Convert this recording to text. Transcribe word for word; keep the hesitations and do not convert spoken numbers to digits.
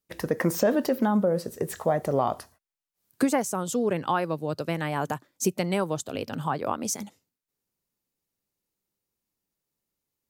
To the conservative numbers, it's, it's quite a lot. Kyseessä on suurin aivovuoto Venäjältä sitten Neuvostoliiton hajoamisen.